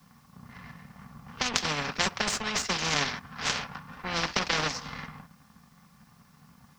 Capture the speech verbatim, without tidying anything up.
Thank you. That, that's nice to hear. I mean, I think I was